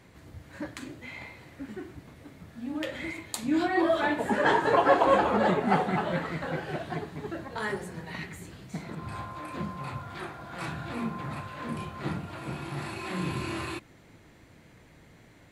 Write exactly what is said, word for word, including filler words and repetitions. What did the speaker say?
You were, you were in the front seat. I was in the back seat.